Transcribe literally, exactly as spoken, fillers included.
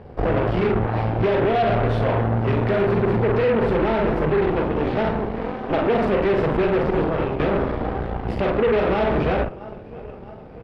Aqui, e agora, pessoal, eu quero dizer que eu fico até emocionado de saber que eu vou deixar. Na próxima terça-feira nós temos uma reunião, está programado já.